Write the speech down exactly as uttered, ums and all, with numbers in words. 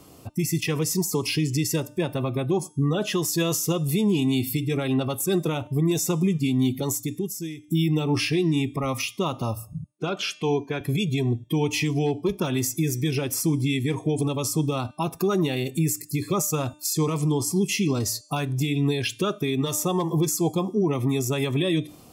тысяча восемьсот шестьдесят пятого годов начался с обвинений Федерального центра в несоблюдении Конституции и нарушении прав штатов. Так что, как видим, то, чего пытались избежать судьи Верховного суда, отклоняя иск Техаса, все равно случилось. Отдельные штаты на самом высоком уровне заявляют,